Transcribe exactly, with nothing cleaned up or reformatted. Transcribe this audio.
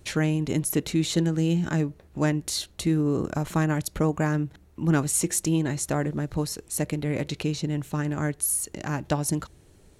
trained institutionally. I went to a fine arts program. When I was sixteen, I started my post-secondary education in fine arts at Dawson.